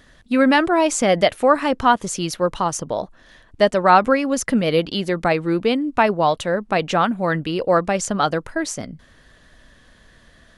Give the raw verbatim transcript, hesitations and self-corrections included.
You remember I said that four hypotheses were possible: that the robbery was committed either by Reuben, by Walter, by John Hornby, or by some other person.